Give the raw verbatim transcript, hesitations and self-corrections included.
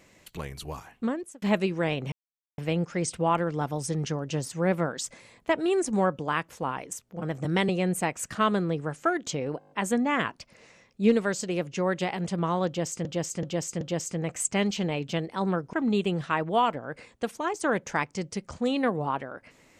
explains why. Months of heavy rain have increased water levels in Georgia's rivers. That means more black flies, one of the many insects commonly referred to as a gnat. University of Georgia entomologist and just, and just, and just an extension agent Elmer from needing high water, the flies are attracted to cleaner water.